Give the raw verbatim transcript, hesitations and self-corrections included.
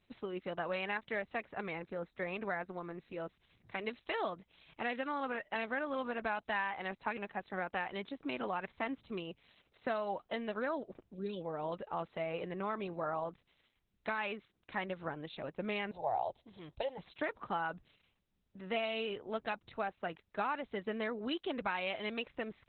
absolutely feel that way. And after sex, a man feels drained, whereas a woman feels kind of filled. And I've done a little bit, and I've read a little bit about that, and I was talking to a customer about that, and it just made a lot of sense to me. So in the real, real world, I'll say, in the normie world, guys kind of run the show. It's a man's world. Mm-hmm. But in the strip club, they look up to us like goddesses, and they're weakened by it, and it makes them